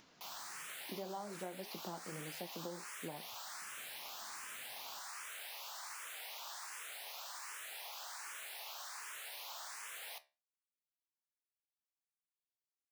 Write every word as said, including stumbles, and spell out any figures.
It allows drivers to park in an accessible lot.